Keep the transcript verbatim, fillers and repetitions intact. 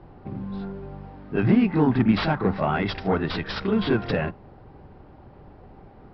The vehicle to be sacrificed for this exclusive test